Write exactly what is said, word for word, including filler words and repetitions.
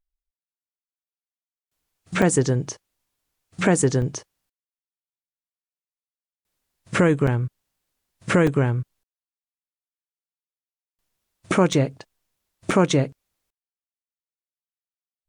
President, president. Program, program. Project, project.